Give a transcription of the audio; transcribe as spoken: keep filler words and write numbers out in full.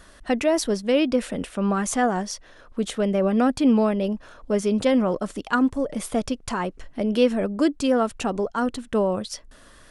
Her dress was very different from Marcella's, which, when they were not in mourning, was in general of the ample aesthetic type, and gave her a good deal of trouble out of doors.